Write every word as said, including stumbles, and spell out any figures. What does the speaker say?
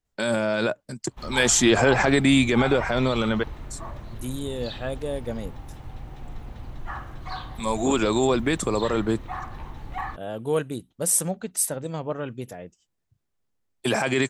آه لا انت ماشي، هل الحاجة دي جماد ولا حيوان ولا نبات؟ دي حاجة جماد. موجودة جوه البيت ولا بره البيت؟ آه، جوه البيت بس ممكن تستخدمها بره البيت عادي. الحاجة دي